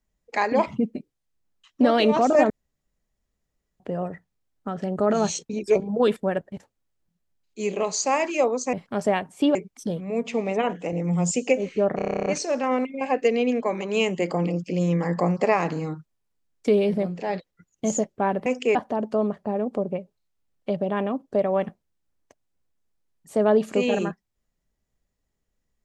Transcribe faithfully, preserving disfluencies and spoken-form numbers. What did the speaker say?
calor, no No, te en va a Córdoba hacer. es peor. O sea, en Córdoba Y, y, son Ro- muy fuertes. y Rosario, vos sabés O sea, sí, que sí, mucha humedad tenemos, así que sí, qué horror. eso no, no vas a tener inconveniente con el clima, al contrario, Sí, al sí, contrario. esa es parte. Es que Va a estar todo más caro porque es verano, pero bueno, se va a disfrutar sí, más.